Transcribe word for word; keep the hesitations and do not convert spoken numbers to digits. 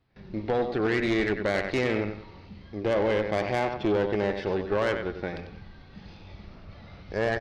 bolt the radiator back in. That way if I have to, I can actually drive the thing.